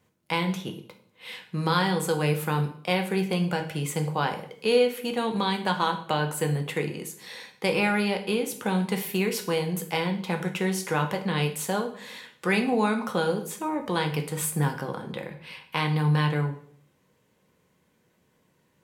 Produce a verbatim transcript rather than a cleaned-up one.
and heat, miles away from everything but peace and quiet. If you don't mind the hot bugs in the trees, the area is prone to fierce winds and temperatures drop at night, so bring warm clothes or a blanket to snuggle under. And no matter